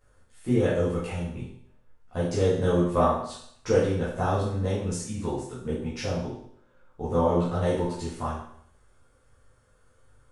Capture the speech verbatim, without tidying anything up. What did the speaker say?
Fear overcame me. I dared no advance, dreading a thousand nameless evils that made me tremble, although I was unable to define.